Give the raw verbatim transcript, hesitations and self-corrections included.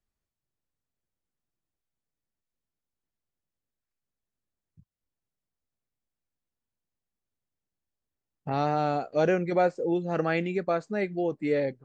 हाँ हाँ, अरे उनके पास, उस हरमाइनी के पास ना एक वो होती है,